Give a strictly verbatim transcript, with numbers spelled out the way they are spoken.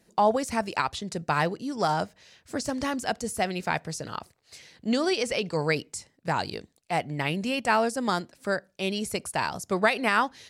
Always have the option to buy what you love for sometimes up to seventy-five percent off. Nuuly is a great value at ninety-eight dollars a month for any six styles. But right now,